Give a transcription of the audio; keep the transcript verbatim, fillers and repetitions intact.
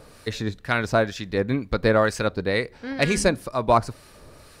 She kind of decided she didn't, but they'd already set up the date. Mm-hmm. And he sent a box of